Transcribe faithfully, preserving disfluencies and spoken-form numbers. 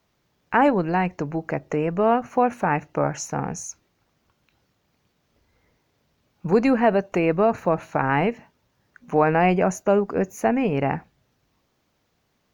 I would like to book a table for five persons. Would you have a table for five? Volna egy asztaluk öt személyre?